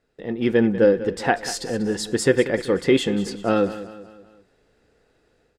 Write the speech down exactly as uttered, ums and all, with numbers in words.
and even the, the text and the specific exhortations of